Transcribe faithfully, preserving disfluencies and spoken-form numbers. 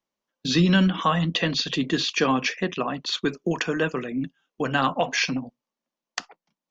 Xenon high-intensity discharge headlights with auto-leveling were now optional.